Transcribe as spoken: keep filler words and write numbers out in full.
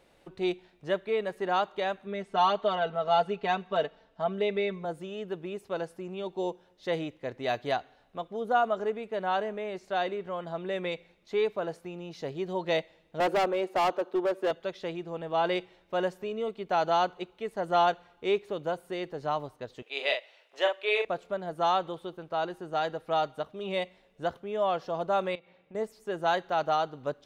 उठी, जबकि नसीरात कैंप में सात और अलमगाजी कैंप पर हमले में मजीद बीस फलस्तीनियों को शहीद कर दिया गया। मकबूजा मगरबी किनारे में इसराइली ड्रोन हमले में छह फलस्तीनी शहीद हो गए। गजा में सात अक्टूबर से अब तक शहीद होने वाले फलस्तीनियों की तादाद इक्कीस हजार एक सौ दस से तजावुज कर चुकी है, जबकि पचपन हजार दो सौ तैंतालीस से ज्यादा अफराद जख्मी हैं। जख्मियों और शोहदा में निस्फ से ज्यादा तादाद बच्चों